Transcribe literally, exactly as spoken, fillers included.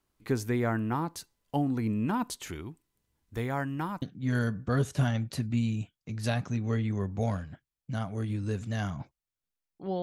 Because they are not only not true, they are not your birth time to be exactly where you were born, not where you live now.